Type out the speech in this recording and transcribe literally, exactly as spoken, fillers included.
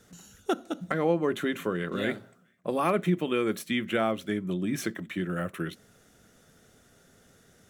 I got one more tweet for you, right? Yeah. A lot of people know that Steve Jobs named the Lisa computer after his